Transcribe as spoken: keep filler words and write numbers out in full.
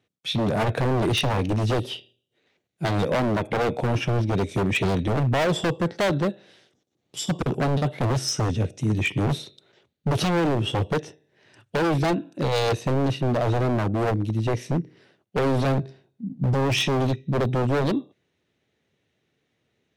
Şimdi Erkan'ın da işi var, gidecek. Yani on dakikada konuşmamız gerekiyor bir şeyler diyoruz. Bazı sohbetler de bu sohbet on dakikada sığacak diye düşünüyoruz. Bu tam öyle bir sohbet. O yüzden e, senin de şimdi acelen var, bu yol gideceksin. O yüzden bu şimdilik burada duralım.